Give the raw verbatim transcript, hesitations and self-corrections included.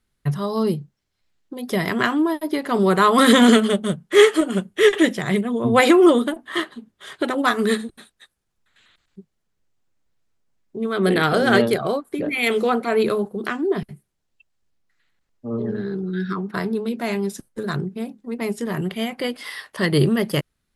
À thôi, mấy trời ấm ấm á, chứ còn mùa đông chạy nó quéo luôn á, nó đóng băng. Nhưng mà mình Vậy ở bạn ở ờ, chỗ phía dạ, nam của Ontario cũng ấm mà, cho ừ, nên là không phải như mấy bang xứ lạnh khác. Mấy bang xứ lạnh khác, cái thời điểm mà chạy